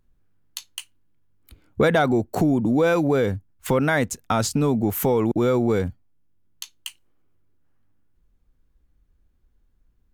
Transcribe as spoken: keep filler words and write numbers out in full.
Weather go cold well well for night as snow go fall well well.